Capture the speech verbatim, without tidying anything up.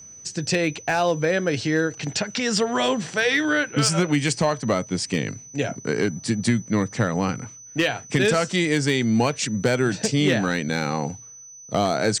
to take Alabama here. Kentucky is a road favorite. This uh, is that we just talked about this game. Yeah, uh, Duke, North Carolina. Yeah, Kentucky this, is a much better team yeah. right now. Uh, as